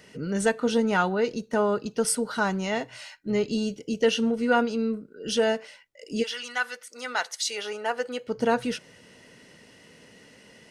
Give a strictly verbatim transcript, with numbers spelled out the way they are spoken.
zakorzeniały i to, i to słuchanie i, i też mówiłam im, że jeżeli nawet nie martw się, jeżeli nawet nie potrafisz